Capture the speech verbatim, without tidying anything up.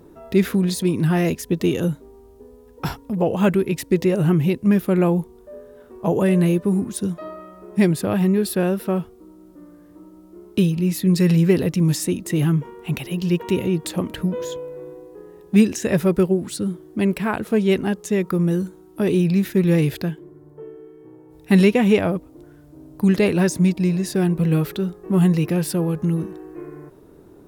Det fuglesvin har jeg ekspederet. Hvor har du ekspederet ham hen med forlov? Over i nabohuset. Jamen, så er han jo sørget for. Eli synes alligevel, at de må se til ham. Han kan da ikke ligge der i et tomt hus. Vils er for beruset, men Karl får Jennert til at gå med, og Eli følger efter. Han ligger herop. Guldal har smidt lille Søren på loftet, hvor han ligger og sover den ud.